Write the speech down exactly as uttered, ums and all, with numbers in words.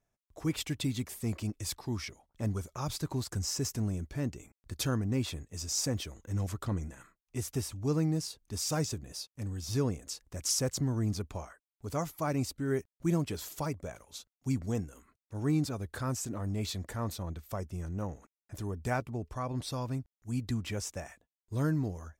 Quick strategic thinking is crucial, and with obstacles consistently impending, determination is essential in overcoming them. It's this willingness, decisiveness, and resilience that sets Marines apart. With our fighting spirit, we don't just fight battles, we win them. Marines are the constant our nation counts on to fight the unknown, and through adaptable problem solving, we do just that. Learn more